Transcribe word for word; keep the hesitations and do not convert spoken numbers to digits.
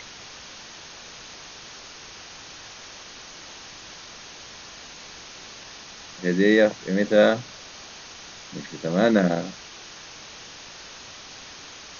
هدية في قيمتها مش في تمنها.